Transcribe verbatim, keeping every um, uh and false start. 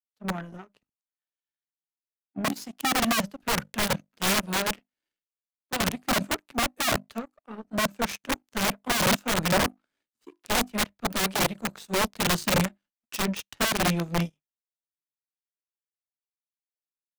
Det var det i dag. Musikken vi nettopp hørte, det var bare kvinnfolk med unntak av den første, der Anne Fagermo fikk litt hjelp av Dag Erik Oksvold til å synge Judge Terry of Me.